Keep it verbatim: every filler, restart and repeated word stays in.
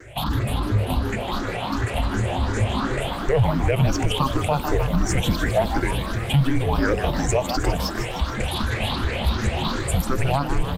Evidence confirmed the platform sessions reactivated. Rewired up these obstacles. Since nothing happened,